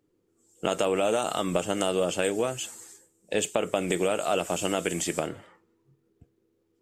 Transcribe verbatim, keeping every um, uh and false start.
La teulada, amb vessant a dues aigües, és perpendicular a la façana principal.